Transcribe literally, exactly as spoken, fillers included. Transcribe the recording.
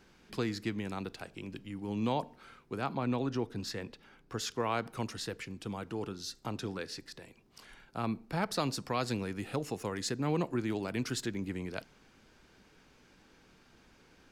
Please give me an undertaking that you will not, without my knowledge or consent, prescribe contraception to my daughters until they're sixteen. Um, perhaps unsurprisingly, the health authority said, no, we're not really all that interested in giving you that.